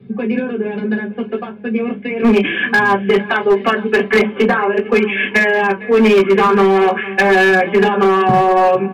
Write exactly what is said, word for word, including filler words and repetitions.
Cinque di loro dovevano andare al sottopasso di Orsermi, ha destato un po' di perplessità, per cui eh, alcuni si sono, eh, si sono